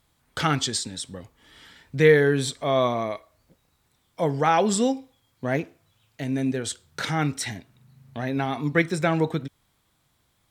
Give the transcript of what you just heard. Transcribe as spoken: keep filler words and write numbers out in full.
consciousness, bro. There's uh, arousal, right? And then there's content, right? Now, I'm going to break this down real quickly.